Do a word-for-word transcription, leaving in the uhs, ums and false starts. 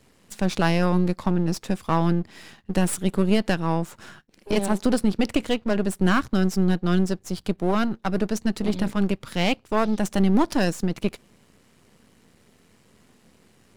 Verschleierung gekommen ist für Frauen, das rekurriert darauf. Jetzt ja. hast du das nicht mitgekriegt, weil du bist nach neunzehnhundertneunundsiebzig geboren, aber du bist natürlich mhm. davon geprägt worden, dass deine Mutter es mitgekriegt